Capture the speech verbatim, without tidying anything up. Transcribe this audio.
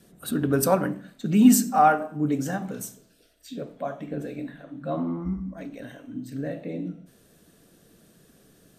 a suitable solvent. So these are good examples. Instead of particles, I can have gum, I can have gelatin,